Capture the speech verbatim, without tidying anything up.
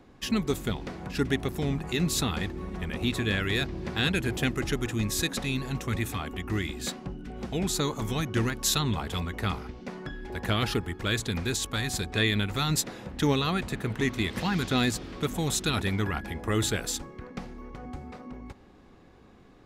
of the film should be performed inside in a heated area and at a temperature between sixteen and twenty-five degrees. Also, avoid direct sunlight on the car. The car should be placed in this space a day in advance to allow it to completely acclimatize before starting the wrapping process.